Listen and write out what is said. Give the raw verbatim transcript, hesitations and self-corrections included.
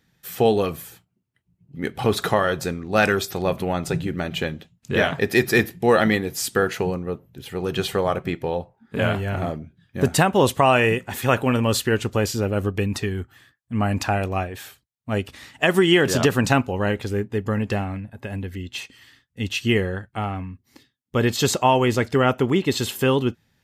full of postcards and letters to loved ones, like you'd mentioned. Yeah, yeah. it's it's it's. I mean, it's spiritual and re- it's religious for a lot of people. Yeah, yeah. Um, yeah. The temple is probably, I feel like, one of the most spiritual places I've ever been to in my entire life. Like every year, it's yeah. a different temple, right? Because they they burn it down at the end of each each year. Um, but it's just always like throughout the week, it's just filled with